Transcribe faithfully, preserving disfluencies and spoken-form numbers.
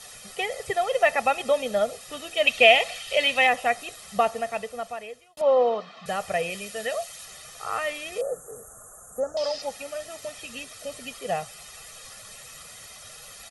Porque senão ele vai acabar me dominando. Tudo que ele quer, ele vai achar que bater na cabeça na parede e eu vou dar pra ele, entendeu? Aí demorou um pouquinho, mas eu consegui, consegui tirar.